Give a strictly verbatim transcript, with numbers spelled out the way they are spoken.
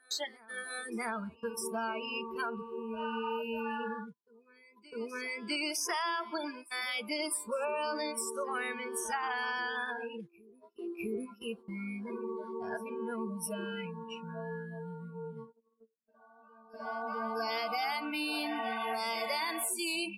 Now it looks like I'm the queen. The wind is out when I this whirling storm inside. Couldn't keep it in, heaven knows I tried. Let them in, let them see.